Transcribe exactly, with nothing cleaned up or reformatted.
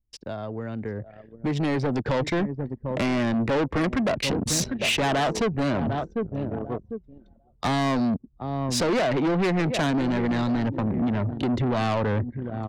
Uh, we're under Visionaries of the Culture and Gold Print Productions. Shout out to them. Um, so yeah, you'll hear him chime in every now and then if I'm, you know, getting too loud or